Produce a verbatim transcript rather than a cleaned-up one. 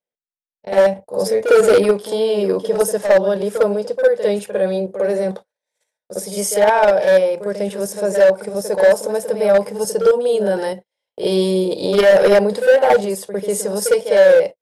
É, com certeza. E o que, o que você falou ali foi muito importante para mim. Por exemplo, você disse, ah, é importante você fazer algo que você gosta, mas também algo que você domina, né? E, e, é, e é muito verdade isso, porque se você quer